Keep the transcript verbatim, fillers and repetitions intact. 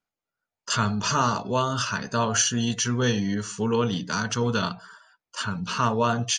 坦帕湾海盗是一支位于佛罗里达州的坦帕湾